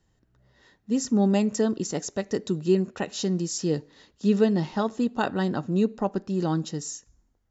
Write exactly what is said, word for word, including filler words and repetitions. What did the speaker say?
This momentum is expected to gain traction this year given a healthy pipeline of new property launches